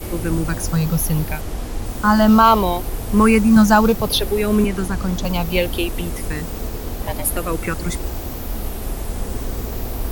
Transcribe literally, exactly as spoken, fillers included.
po wymówach swojego synka. Ale mamo, moje dinozaury potrzebują mnie do zakończenia wielkiej bitwy, protestował Piotruś.